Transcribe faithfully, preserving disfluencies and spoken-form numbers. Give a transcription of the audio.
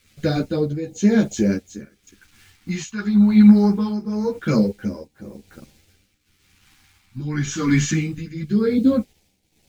tata odvece, cea, cea, cea. I stavimo imo oba, oba, okao, kao, kao, kao. Moli soli se individueido,